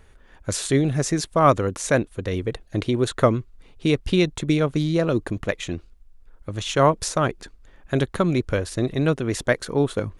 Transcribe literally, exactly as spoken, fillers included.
As soon as his father had sent for David, and he was come, he appeared to be of a yellow complexion, of a sharp sight, and a comely person in other respects also.